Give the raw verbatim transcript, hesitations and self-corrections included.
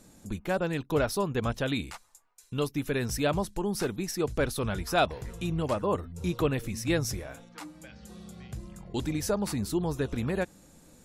Ubicada en el corazón de Machalí, nos diferenciamos por un servicio personalizado, innovador y con eficiencia. Utilizamos insumos de primera